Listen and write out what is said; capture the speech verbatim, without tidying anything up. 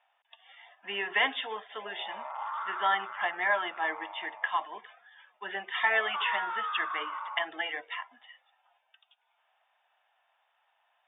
The eventual solution, designed primarily by Richard Cobbold, was entirely transistor-based and later patented.